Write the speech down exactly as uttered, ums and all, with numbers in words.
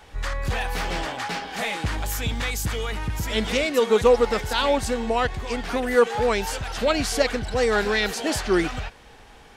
And Daniel goes over the thousand mark in career points, twenty-second player in Rams history.